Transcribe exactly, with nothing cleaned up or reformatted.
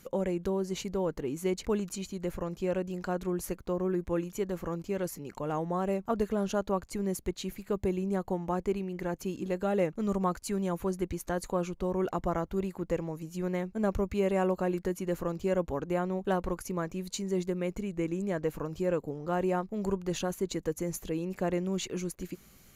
orei douăzeci și două treizeci, polițiștii de frontieră din cadrul sectorului Poliție de Frontieră Sân Nicolau Mare au declanșat o acțiune specifică pe linia combaterii migrației ilegale. În urma acțiunii au fost depistați cu ajutorul aparaturii cu termoviziune în apropierea localității de frontieră Pordeanu, la aproximativ cincizeci de metri de linia de frontieră cu Ungaria, un grup de șase cetățeni străini care nu își justifică